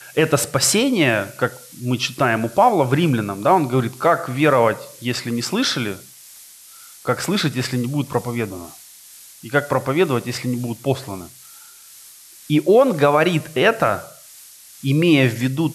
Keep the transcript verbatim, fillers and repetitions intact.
Это спасение, как мы читаем у Павла в Римлянам, да, он говорит, как веровать, если не слышали, как слышать, если не будет проповедано, и как проповедовать, если не будут посланы. И он говорит это, имея в виду